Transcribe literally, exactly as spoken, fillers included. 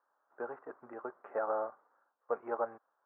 berichteten die Rückkehrer von ihren